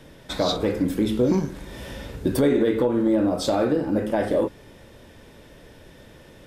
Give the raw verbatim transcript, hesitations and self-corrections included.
Het gaat richting het vriespunt. De tweede week kom je meer naar het zuiden en dan krijg je ook